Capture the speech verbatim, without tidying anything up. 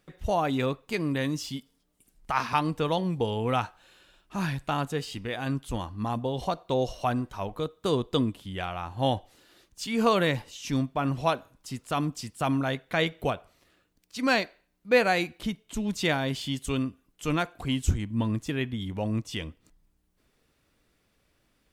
破药竟然是逐项都拢无啦！唉，当这是要安怎，嘛无法度翻头阁倒转去啊啦吼！只好咧想办法一站一站来解决。即摆要来去煮食的时阵，阵啊开喙问即个李王静。